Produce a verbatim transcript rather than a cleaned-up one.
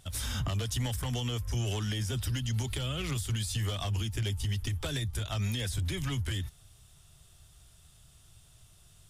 Un bâtiment flambant neuf pour les ateliers du bocage. Celui-ci va abriter l'activité palette amenée à se développer.